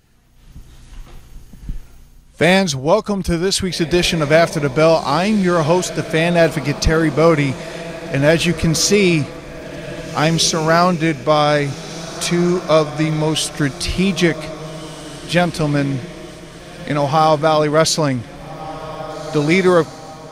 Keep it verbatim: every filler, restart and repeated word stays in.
Fans, welcome to this week's edition of After the Bell. I'm your host, the fan advocate, Terry Bodie, and as you can see, I'm surrounded by two of the most strategic gentlemen in Ohio Valley Wrestling. The leader of